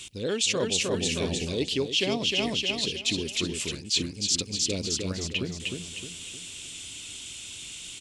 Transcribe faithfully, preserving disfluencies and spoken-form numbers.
There's trouble, There's trouble from the lake. He'll challenge you, said two or three friends who instantly gathered around him.